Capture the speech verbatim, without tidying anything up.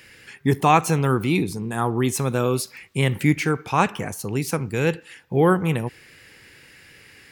your thoughts and the reviews, and I'll read some of those in future podcasts. So leave something good, or, you know,